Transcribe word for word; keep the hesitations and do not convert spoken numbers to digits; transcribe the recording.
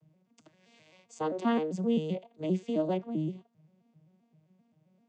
Sometimes we may feel like we